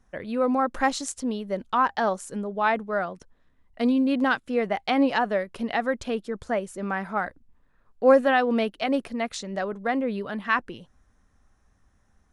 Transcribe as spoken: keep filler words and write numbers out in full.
You are more precious to me than aught else in the wide world, and you need not fear that any other can ever take your place in my heart, or that I will make any connection that would render you unhappy.